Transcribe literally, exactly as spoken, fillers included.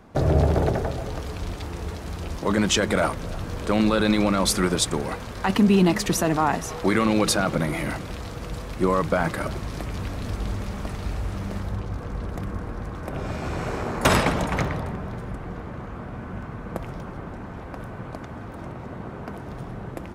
We're gonna check it out. Don't let anyone else through this door. I can be an extra set of eyes. We don't know what's happening here. You're a backup.